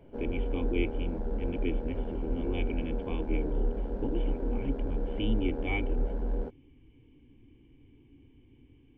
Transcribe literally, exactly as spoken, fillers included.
Then you start working in the business as an eleven and a twelve year old. What was that like, man, seeing your dad and